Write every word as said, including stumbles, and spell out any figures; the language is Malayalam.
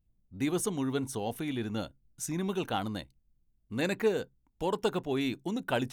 ദിവസം മുഴുവൻ സോഫയിൽ ഇരുന്ന് സിനിമകൾ കാണുന്നേ. നിനക്ക് പുറത്തൊക്കെ പോയി ഒന്ന് കളി